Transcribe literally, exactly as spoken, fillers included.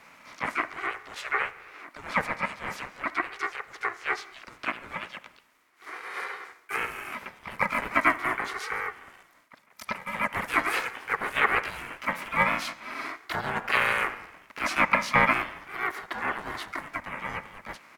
Todo lo que, que sea pensar en el futuro lo vais a intentar.